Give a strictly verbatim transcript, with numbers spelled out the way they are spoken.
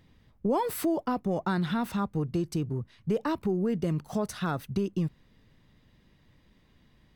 One full apple and half apple dey table. The apple wey dem cut half dey in